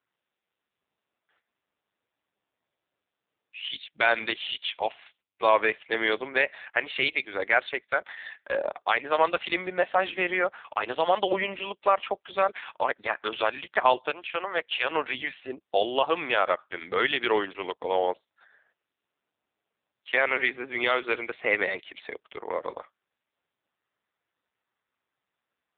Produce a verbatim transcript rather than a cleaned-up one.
Hiç ben de hiç asla beklemiyordum ve hani şey de güzel gerçekten. Ee, aynı zamanda film bir mesaj veriyor. Aynı zamanda oyunculuklar çok güzel. Yani özellikle Al Pacino'nun ve Keanu Reeves'in, Allah'ım ya Rabbim, böyle bir oyunculuk olamaz. Keanu Reeves'i dünya üzerinde sevmeyen kimse yoktur bu arada.